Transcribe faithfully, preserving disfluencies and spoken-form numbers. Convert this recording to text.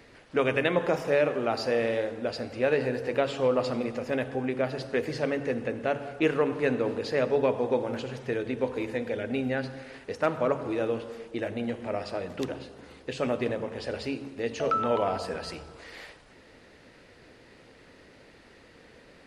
Lo que tenemos que hacer las, eh, las entidades, en este caso las administraciones públicas, es precisamente intentar ir rompiendo, aunque sea poco a poco, con esos estereotipos que dicen que las niñas están para los cuidados y los niños para las aventuras. Eso no tiene por qué ser así, de hecho no va a ser así.